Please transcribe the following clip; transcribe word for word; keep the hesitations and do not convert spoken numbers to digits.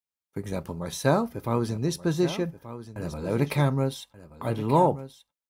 For example, myself, if I was in this position, I'd have a load of cameras, I'd lob